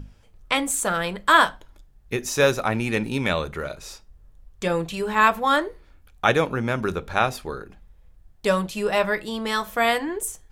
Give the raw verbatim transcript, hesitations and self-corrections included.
and sign up. It says I need an email address. Don't you have one? I don't remember the password. Don't you ever email friends?